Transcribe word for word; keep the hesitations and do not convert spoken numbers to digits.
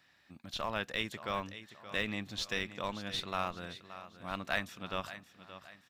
met z'n allen uit eten kan. De een neemt een steak, de ander een salade. Maar aan het eind van de dag